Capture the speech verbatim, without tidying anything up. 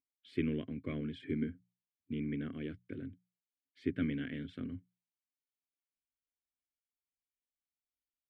Sinulla on kaunis hymy, niin minä ajattelen. Sitä minä en sano.